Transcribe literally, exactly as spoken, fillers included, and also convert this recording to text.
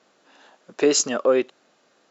песня ой